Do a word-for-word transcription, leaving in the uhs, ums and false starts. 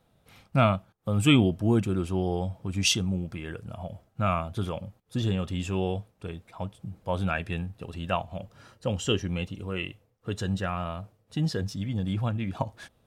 那嗯，所以我不会觉得说会去羡慕别人，然后那这种之前有提说，对，好，不知道是哪一篇有提到哈，这种社群媒体会会增加精神疾病的罹患率哈。